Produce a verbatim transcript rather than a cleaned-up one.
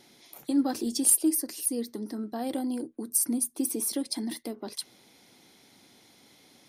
Энэ бол ижилслийг судласан эрдэмтэн Байроны үзснээс тис эсрэг чанартай болж